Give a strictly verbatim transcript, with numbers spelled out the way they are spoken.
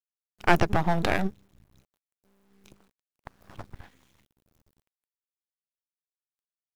are the beholder.